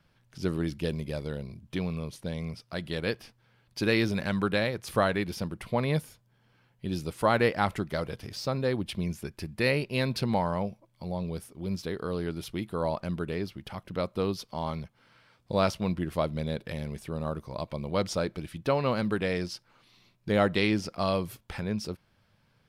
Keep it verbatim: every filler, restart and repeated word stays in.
because everybody's getting together and doing those things. I get it. Today is an Ember Day. It's Friday, December twentieth. It is the Friday after Gaudete Sunday, which means that today and tomorrow, along with Wednesday earlier this week, are all Ember Days. We talked about those on the last One Peter Five Minute, and we threw an article up on the website. But if you don't know Ember Days, they are days of penance. Of